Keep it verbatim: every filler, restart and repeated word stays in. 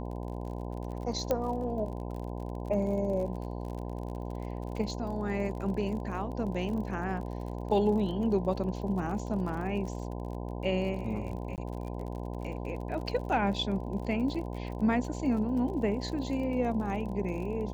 Questão, é, questão é, ambiental também, não tá poluindo, botando fumaça mais. É, Uhum. é, é- é o que eu acho, entende? Mas assim, eu não, não deixo de amar a igreja.